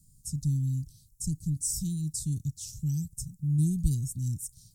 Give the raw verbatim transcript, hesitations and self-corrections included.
to doing to continue to attract new business